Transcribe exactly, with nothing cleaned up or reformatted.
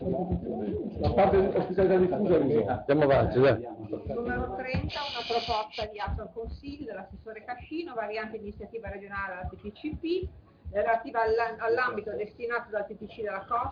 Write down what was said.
La parte ospitalità diffusa è uso. Andiamo avanti, dai. Numero trenta, una proposta di atto al Consiglio dell'assessore Cascino, variante iniziativa regionale alla T P C P, relativa all'ambito destinato dal T P C della Costa